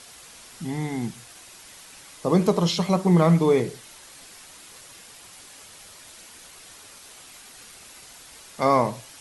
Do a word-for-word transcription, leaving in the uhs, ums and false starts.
امم. طب انت ترشح لك من عنده ايه؟ اه.